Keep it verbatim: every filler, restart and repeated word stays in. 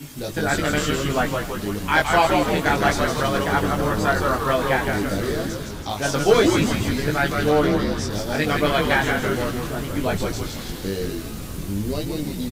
I think I know like, I probably think I like Umbrella Cat. I'm more excited for Umbrella Cat than the boys season because I enjoy. I think Umbrella Cat has more. I think you like what.